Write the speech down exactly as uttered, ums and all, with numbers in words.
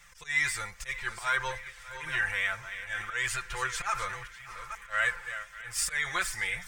please, and take your Bible in your hand and raise it towards heaven, all right, and say with me,